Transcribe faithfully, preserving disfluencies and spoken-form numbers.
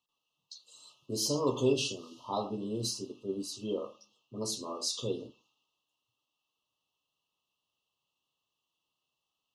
The same location had been used the previous year on a smaller scale.